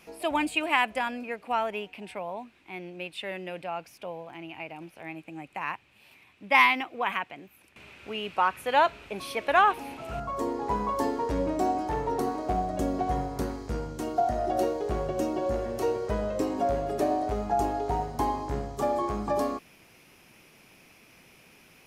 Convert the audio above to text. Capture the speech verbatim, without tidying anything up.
So once you have done your quality control and made sure no dog stole any items or anything like that, then what happens? We box it up and ship it off.